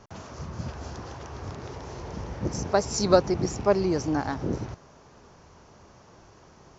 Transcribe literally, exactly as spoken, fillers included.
спасибо ты бесполезная